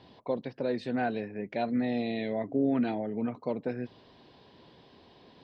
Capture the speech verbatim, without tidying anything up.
cortes tradicionales de carne vacuna o algunos cortes de